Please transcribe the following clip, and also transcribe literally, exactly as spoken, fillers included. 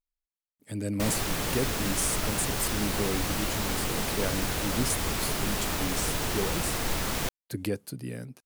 And then once you get these concepts, you go individually and say, okay, I need to do this steps for each of these goals to get to the end.